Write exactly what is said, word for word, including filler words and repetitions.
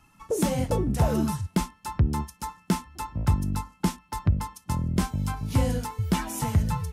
Sit down.